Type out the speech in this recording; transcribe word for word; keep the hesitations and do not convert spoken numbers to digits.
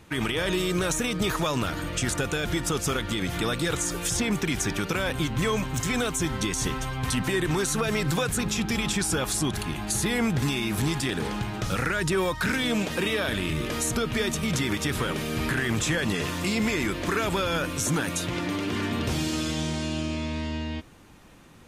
Реалии на средних волнах. Частота пятьсот сорок девять килогерц в семь тридцать утра и днем в двенадцать десять. Теперь мы с вами двадцать четыре часа в сутки, семь дней в неделю. Радио Крым Реалии сто пять и девять эф эм. Крымчане имеют право знать.